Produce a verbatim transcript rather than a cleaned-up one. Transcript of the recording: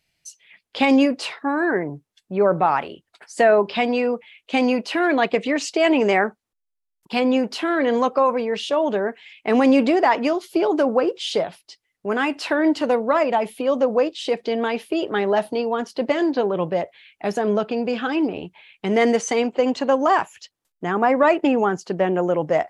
Can you turn your body? So can you, can you turn, like if you're standing there, can you turn and look over your shoulder? And when you do that, you'll feel the weight shift. When I turn to the right, I feel the weight shift in my feet. My left knee wants to bend a little bit as I'm looking behind me. And then the same thing to the left. Now my right knee wants to bend a little bit.